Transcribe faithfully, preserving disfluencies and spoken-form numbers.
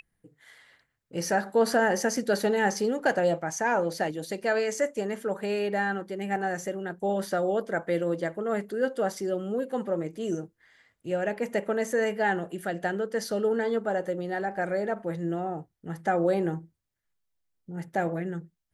Esas cosas, esas situaciones así nunca te había pasado. O sea, yo sé que a veces tienes flojera, no tienes ganas de hacer una cosa u otra, pero ya con los estudios tú has sido muy comprometido. Y ahora que estés con ese desgano y faltándote solo un año para terminar la carrera, pues no, no está bueno, no está bueno.